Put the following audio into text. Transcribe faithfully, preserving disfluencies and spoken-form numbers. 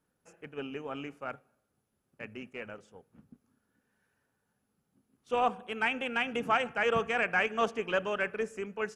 it will live only for a decade or so. So in nineteen ninety-five, ThyroCare, a diagnostic laboratory, simple